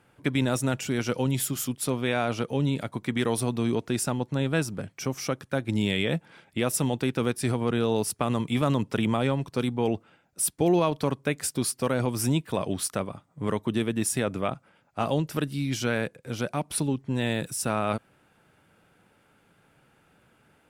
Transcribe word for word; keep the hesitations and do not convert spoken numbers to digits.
keby naznačuje, že oni sú sudcovia a že oni ako keby rozhodujú o tej samotnej väzbe. Čo však tak nie je. Ja som o tejto veci hovoril s pánom Ivanom Trimajom, ktorý bol spoluautor textu, z ktorého vznikla ústava v roku deväťdesiatdva. A on tvrdí, že, že absolútne sa